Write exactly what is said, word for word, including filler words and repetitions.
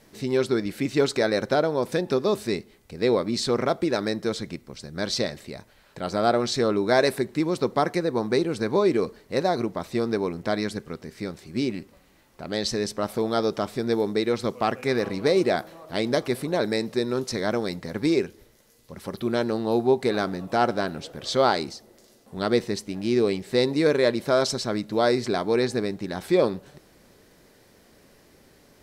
Veciños do edificios que alertaron o ciento doce, que deu aviso rapidamente aos equipos de emerxencia. Trasladáronse ao lugar efectivos do Parque de Bombeiros de Boiro e da Agrupación de Voluntarios de Protección Civil. Tamén se desplazou unha dotación de bombeiros do Parque de Ribeira, aínda que finalmente non chegaron a intervir. Por fortuna non houbo que lamentar danos persoais. Unha vez extinguido o incendio e realizadas as habituais labores de ventilación,